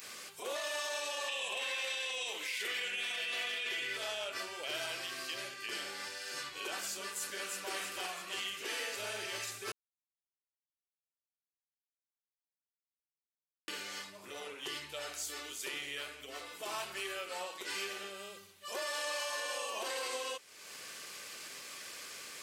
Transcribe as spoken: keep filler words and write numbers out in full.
Oh, schöne Anita, du herrliche Dir, lass uns gemeinsam nach die Gläser jetzt Lolita zu sehen, drum waren wir doch hier.